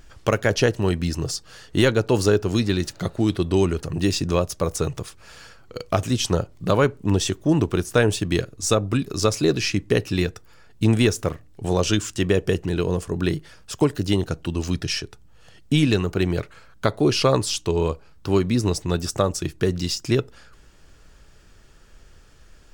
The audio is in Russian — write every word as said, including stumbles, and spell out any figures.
прокачать мой бизнес. И я готов за это выделить какую-то долю, там десять-двадцать процентов. Отлично. Давай на секунду представим себе, за, за следующие пять лет инвестор, вложив в тебя пять миллионов рублей, сколько денег оттуда вытащит? Или, например, какой шанс, что твой бизнес на дистанции в пять-десять лет